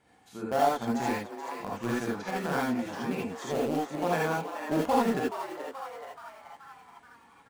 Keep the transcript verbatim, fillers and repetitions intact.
가 전체 어, 조회수를 차지하는 기준이 지금 이번에는 오 퍼센트